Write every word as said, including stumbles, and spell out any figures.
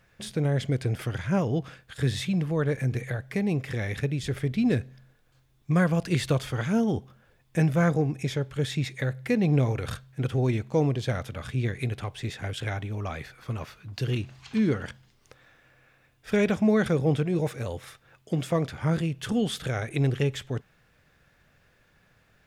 kunstenaars met een verhaal gezien worden en de erkenning krijgen die ze verdienen. Maar wat is dat verhaal? En waarom is er precies erkenning nodig? En dat hoor je komende zaterdag hier in het Hapsishuis Radio Live vanaf drie uur. Vrijdagmorgen rond een uur of elf ontvangt Harry Troelstra in een reeks sport